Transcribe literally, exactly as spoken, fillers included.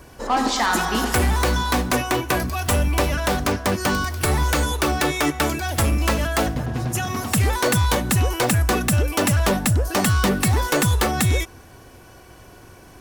और शादी